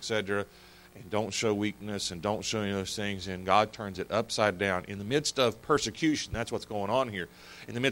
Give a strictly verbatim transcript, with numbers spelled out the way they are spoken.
et cetera, and don't show weakness and don't show any of those things, and God turns it upside down. In the midst of persecution, that's what's going on here. In the midst